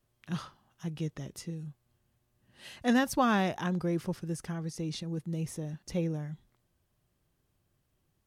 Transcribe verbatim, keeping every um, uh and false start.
Oh, I get that too. And that's why I'm grateful for this conversation with Nasa Taylor.